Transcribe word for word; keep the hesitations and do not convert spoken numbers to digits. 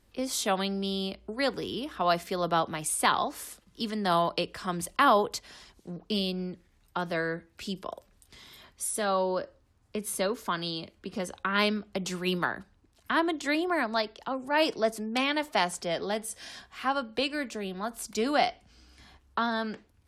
is showing me really how I feel about myself, even though it comes out in other people. So it's so funny because I'm a dreamer. I'm a dreamer. I'm like, all right, let's manifest it. Let's have a bigger dream. Let's do it. Um,